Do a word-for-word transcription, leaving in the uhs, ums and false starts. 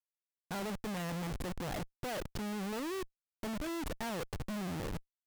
out of the madness of life, but to remove and brings out newness.